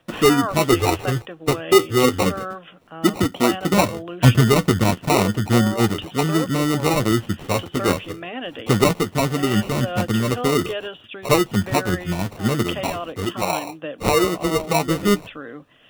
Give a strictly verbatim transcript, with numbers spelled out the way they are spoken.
powerfully effective way to serve uh, the plan of evolution uh, to serve the world, to serve, to serve humanity, and uh, to help get us through this very uh, chaotic time that we're all living through.